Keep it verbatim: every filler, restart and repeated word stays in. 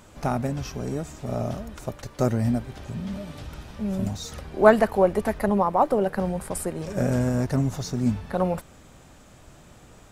تعبانه شويه فبتضطر هنا بتكون في مصر. والدك ووالدتك كانوا مع بعض ولا كانوا منفصلين؟ آه كانوا منفصلين. كانوا منفصلين.